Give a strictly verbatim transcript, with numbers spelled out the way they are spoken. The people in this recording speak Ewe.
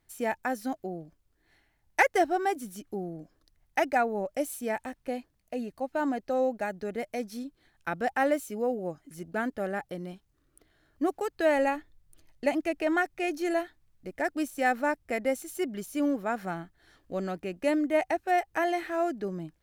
sia azɔ o. Eteƒe medidi o. Egawɔ esia ake eye kɔƒea me tɔwo gadɔ ɖe edzi abe ale si wowɔ zi gbãtɔ la ene. Nukutɔe la, le ŋkeke ma ke dzi la, ɖekakpui sia va ke ɖe sisiblisi ŋu vavã wònɔ gegem ɖe eƒe alẽhawo dome.